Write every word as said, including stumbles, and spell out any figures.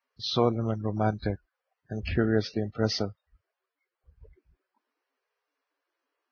solemn and romantic, and curiously impressive.